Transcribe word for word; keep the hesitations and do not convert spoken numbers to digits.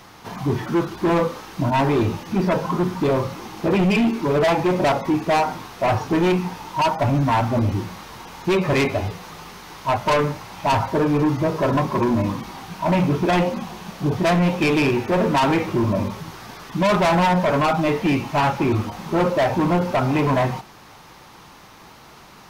दुष्कृत्य म्हणावे की सत्कृत्य, तरीही वैराग्य प्राप्तीचा वास्तविक हा काही मार्ग नाही, हे खरेच आहे. आपण शास्त्रविरुद्ध कर्म करू नये आणि दुसऱ्या दुसऱ्याने केले तर नावे ठेवू नये. न जाणो परमात्म्याची इच्छा असेल तर त्यातूनच चांगले होण्याची